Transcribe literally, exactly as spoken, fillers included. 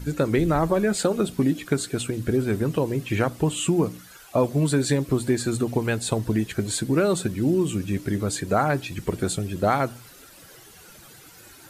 e também na avaliação das políticas que a sua empresa eventualmente já possua. Alguns exemplos desses documentos são política de segurança, de uso, de privacidade, de proteção de dados.